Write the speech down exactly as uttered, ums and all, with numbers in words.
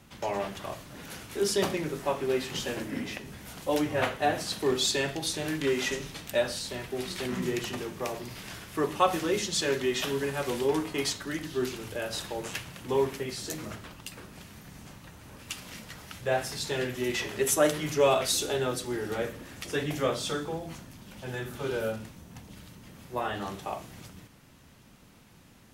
bar on top. The same thing with the population standard deviation. Well, we have S for sample standard deviation, S sample standard deviation, no problem. For a population standard deviation, we're going to have a lowercase Greek version of S called lowercase sigma. That's the standard deviation. It's like you draw, a, I know it's weird, right? It's like you draw a circle and then put a line on top.